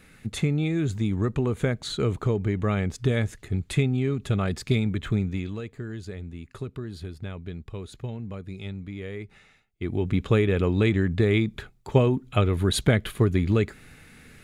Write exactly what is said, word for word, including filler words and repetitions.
Continues. The ripple effects of Kobe Bryant's death continue. Tonight's game between the Lakers and the Clippers has now been postponed by the N B A. It will be played at a later date, quote, out of respect for the Lakers.